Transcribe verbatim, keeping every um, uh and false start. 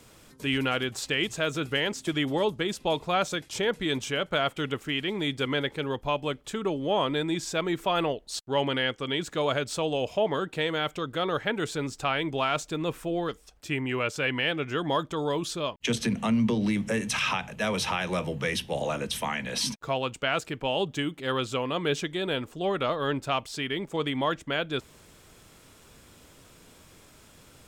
The United States has advanced to the World Baseball Classic Championship after defeating the Dominican Republic two to one in the semifinals. Roman Anthony's go-ahead solo homer came after Gunnar Henderson's tying blast in the fourth. Team U S A manager Mark DeRosa. Just an unbelievable, it's high, that was high-level baseball at its finest. College basketball, Duke, Arizona, Michigan, and Florida earned top seeding for the March Madness.